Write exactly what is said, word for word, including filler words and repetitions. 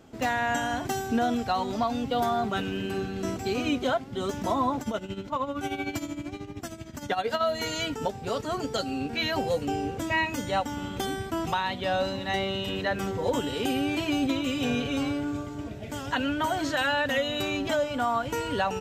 ca, nên cầu mong cho mình chỉ chết được một mình thôi. Trời ơi, một võ tướng từng kiêu hùng ngang dọc, mà giờ này đành khổ lĩ vì anh nói ra đây với nỗi lòng